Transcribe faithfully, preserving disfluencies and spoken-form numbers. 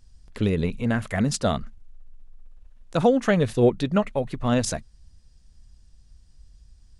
clearly in Afghanistan. The whole train of thought did not occupy a second.